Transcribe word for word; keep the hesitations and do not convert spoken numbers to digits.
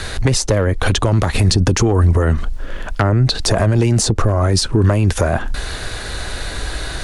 Miss Derrick had gone back into the drawing room, and, to Emmeline's surprise, remained there.